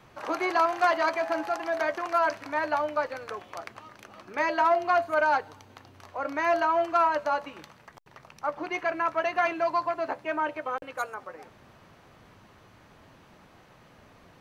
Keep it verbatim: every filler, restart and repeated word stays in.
खुद ही लाऊंगा, जाके संसद में बैठूंगा और मैं लाऊंगा जन लोकपाल, मैं लाऊंगा स्वराज और मैं लाऊंगा आजादी। अब खुद ही करना पड़ेगा, इन लोगों को तो धक्के मार के बाहर निकालना पड़ेगा।